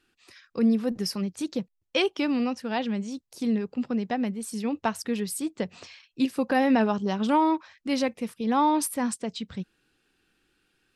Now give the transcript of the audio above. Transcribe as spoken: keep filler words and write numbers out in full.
au niveau de son éthique et que mon entourage m'a dit qu'il ne comprenait pas ma décision parce que, je cite, « Il faut quand même avoir de l'argent, déjà que tu es freelance, c'est un statut précaire. »